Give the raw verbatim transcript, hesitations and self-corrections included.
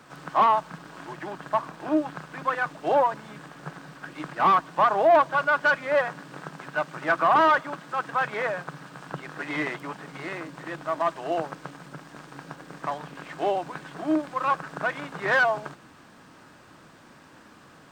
А жуют похрустывая кони, скрипят ворота на заре и запрягают на дворе, теплеют медленно ладони. Толщовый сумрак поредел,